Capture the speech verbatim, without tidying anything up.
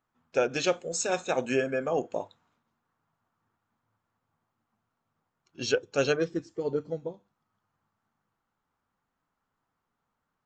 T'as déjà pensé à faire du M M A ou pas? Ja- T'as jamais fait de sport de combat?